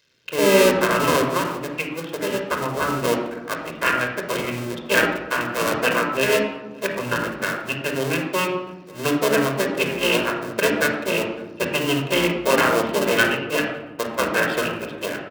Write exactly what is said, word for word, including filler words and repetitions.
che saranno, no, questi flussi che stiamo usando per praticare anche poi industriali, tanto per la serie è fondamentale. In questo momento non podemos decir que las empresas que se tienen que ir por algo sobre la energía por falta de solución industrial.